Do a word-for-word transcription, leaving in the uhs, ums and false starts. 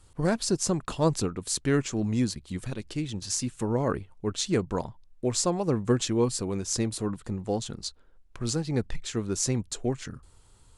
Perhaps at some concert of spiritual music you've had occasion to see Ferrari or Chia Bra or some other virtuoso in the same sort of convulsions, presenting a picture of the same torture.